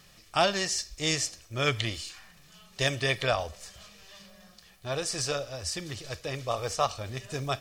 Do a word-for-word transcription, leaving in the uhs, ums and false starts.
Alles ist möglich, dem der glaubt. Na, das ist eine, eine ziemlich erdenkbare Sache, nicht?